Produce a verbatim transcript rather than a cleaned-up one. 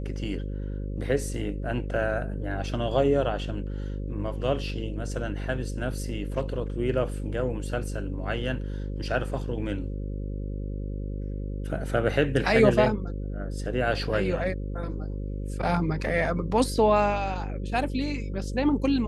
كتير، بحيث يبقى انت يعني عشان اغير، عشان ما افضلش مثلا حابس نفسي فترة طويلة في جو مسلسل معين مش عارف اخرج منه. ف- فبحب الحاجة ايوه اللي هي فاهمك. سريعة شوية ايوه يعني. ايوه فاهمك. فاهمك ايوه. بص هو مش عارف ليه بس دايما كل